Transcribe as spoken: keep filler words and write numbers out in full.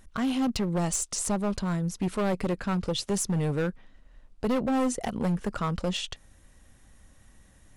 I had to rest several times before I could accomplish this maneuver, but it was at length accomplished.